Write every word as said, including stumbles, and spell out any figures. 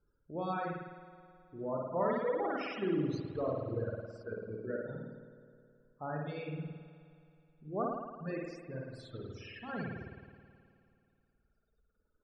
Why, what are your shoes done with? Said the Gryphon. I mean, what makes them so shiny?